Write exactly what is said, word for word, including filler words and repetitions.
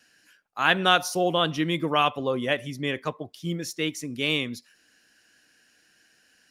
I'm not sold on Jimmy Garoppolo yet. He's made a couple key mistakes in games.